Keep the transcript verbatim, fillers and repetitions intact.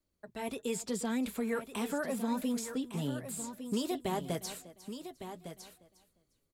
Our bed is designed for your ever-evolving sleep needs. Need a bed that's need a bed that's